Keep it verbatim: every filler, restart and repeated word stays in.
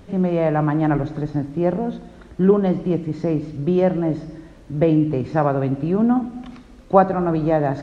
y media de la mañana los tres encierros, lunes dieciséis, viernes veinte y sábado veintiuno, cuatro novilladas